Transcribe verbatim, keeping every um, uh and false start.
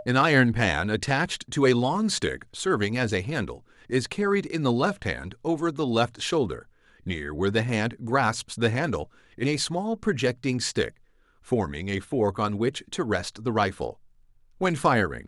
An iron pan attached to a long stick serving as a handle is carried in the left hand over the left shoulder, near where the hand grasps the handle, in a small projecting stick, forming a fork on which to rest the rifle. When firing,